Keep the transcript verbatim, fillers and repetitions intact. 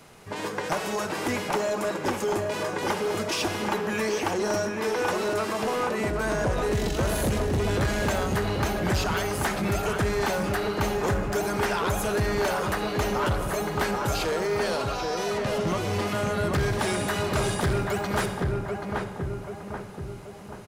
هتوديك جمال دفن وابوك شحن بلي حياة ولا نهاري بالي بس كلنا مش عايزك نقدية وانت جميل عسلية عارفة البنت شقية مجنونة انا بيكي كلبك